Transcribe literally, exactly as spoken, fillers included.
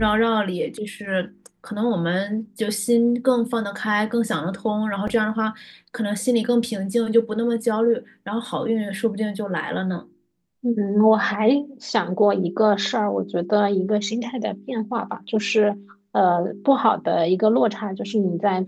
绕绕里，就是可能我们就心更放得开，更想得通，然后这样的话，可能心里更平静，就不那么焦虑，然后好运说不定就来了呢。嗯，我还想过一个事儿，我觉得一个心态的变化吧，就是呃，不好的一个落差，就是你在